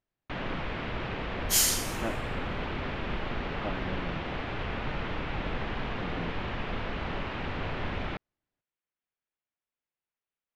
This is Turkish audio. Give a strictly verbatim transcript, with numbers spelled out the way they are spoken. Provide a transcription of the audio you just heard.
Heh. Aynen öyle. Hı hı.